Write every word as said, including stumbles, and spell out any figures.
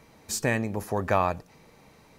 standing before God.